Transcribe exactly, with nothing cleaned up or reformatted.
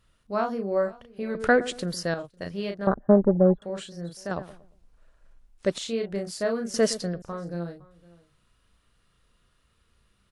While he worked, he reproached himself that he had not hunted those horses himself, but she had been so insistent upon going.